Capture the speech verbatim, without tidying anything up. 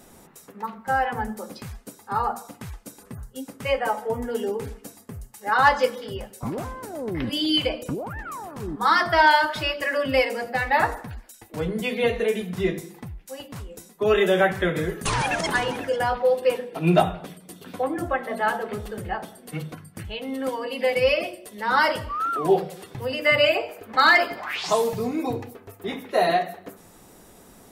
మక్కారం అనుకోవచ్చు. ఇత్తెద పొన్నులు ರಾಜಕೀಯ ಕ್ರೀಡೆ ಮಾತಾ ಕ್ಷೇತ್ರಡು ಉಳ್ಳೇರು ಗೊತ್ತಾಂಡ ಒಂಜಿ ಕ್ಷೇತ್ರ ಇಜ್ಜೇರು ಕೋರಿದ ಕಟ್ಟಡು ಐಕಲ ಪೋಪೆರು ಅಂದ ಪೊಣ್ಣು ಪಂಡದಾದ ಗೊತ್ತುಂಡ ಹೆಣ್ಣು ಒಲಿದರೆ ನಾರಿ ಓ ಒಲಿದರೆ ಮಾರಿ ಹೌದುಂಬು ಇತ್ತೆ